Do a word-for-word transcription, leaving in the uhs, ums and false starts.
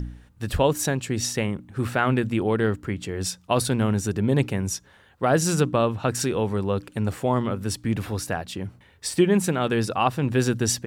The twelfth century saint who founded the Order of Preachers, also known as the Dominicans, rises above Huxley Overlook in the form of this beautiful statue. Students and others often visit this space